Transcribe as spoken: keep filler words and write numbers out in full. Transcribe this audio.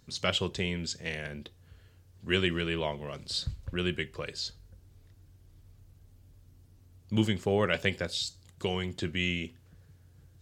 special teams, and really, really long runs. Really big plays. Moving forward, I think that's going to be